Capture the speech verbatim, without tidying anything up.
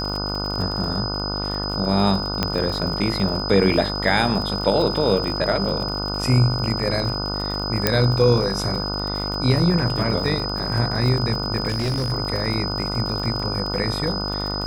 Ajá. Wow, interesantísimo. Pero y las camas, o sea, todo, todo, literal. O... Sí, literal, literal todo de sal. Y hay una Qué parte, loco. ajá, hay de- dependiendo porque hay distintos tipos de precios.